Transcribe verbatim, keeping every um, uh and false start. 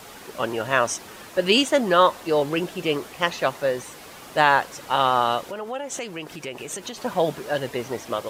on your house. But these are not your rinky-dink cash offers that are, when, when I say rinky-dink, it's just a whole other business model.